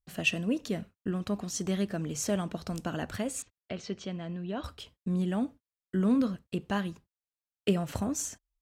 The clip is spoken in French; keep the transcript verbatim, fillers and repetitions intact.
Fashion Week, longtemps considérées comme les seules importantes par la presse, elles se tiennent à New York, Milan, Londres et Paris. Et en France,